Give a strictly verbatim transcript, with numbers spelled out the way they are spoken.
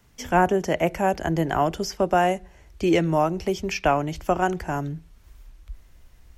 radelte Eckhart an den Autos vorbei, die im morgendlichen Stau nicht vorankamen.